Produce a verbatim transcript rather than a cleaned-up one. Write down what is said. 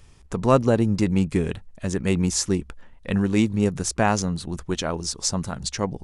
The bloodletting did me good, as it made me sleep, and relieved me of the spasms with which I was sometimes troubled.